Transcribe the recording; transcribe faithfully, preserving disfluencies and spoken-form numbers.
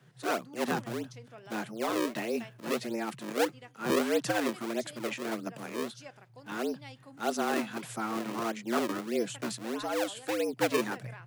So, it happened that one day, late in the afternoon, I was returning from an expedition over the plains, and, as I had found a large number of new specimens, I was feeling pretty happy.